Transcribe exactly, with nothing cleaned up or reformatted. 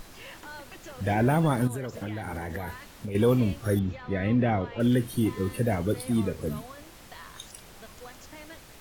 Da alama an zira ƙwallo a raga mai launin fari yayin da ƙwallo ke ɗauke da baƙi da fari.